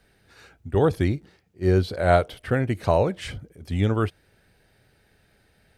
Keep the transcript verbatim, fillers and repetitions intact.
Dorothy is at Trinity College at the University